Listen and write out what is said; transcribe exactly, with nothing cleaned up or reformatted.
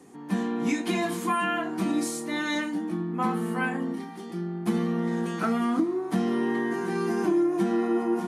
You can finally stand, my friend. Oh.